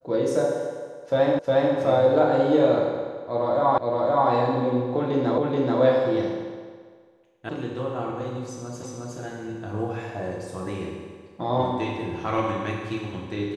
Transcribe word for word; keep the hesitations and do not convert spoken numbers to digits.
كويسة. فاهم فاهم فلا هي رائعة رائعة يعني من كل النوا- كل النواحي يعني. كل الدول العربية نفسي مثلا مثلا أروح آه، السعودية، اه منطقة الحرم المكي ومنطقة